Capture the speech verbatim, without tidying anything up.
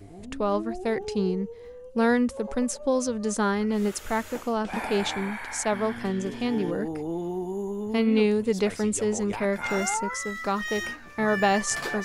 twelve or thirteen, learned the principles of design and its practical application to several kinds of handiwork, and knew the differences and characteristics of Gothic, Arabesque, or